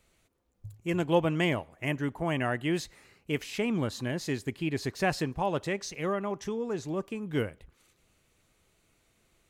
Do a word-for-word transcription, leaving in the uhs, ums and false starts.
In the Globe and Mail, Andrew Coyne argues, if shamelessness is the key to success in politics, Erin O'Toole is looking good.